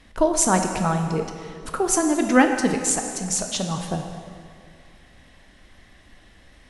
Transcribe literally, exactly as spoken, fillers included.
Of course I declined it. Of course I never dreamt of accepting such an offer.